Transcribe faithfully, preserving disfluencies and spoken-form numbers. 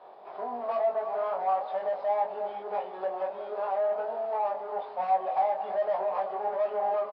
ثم رددناه أسفل سافلين إلا الذين آمنوا وعملوا الصالحات فلهم أجر غير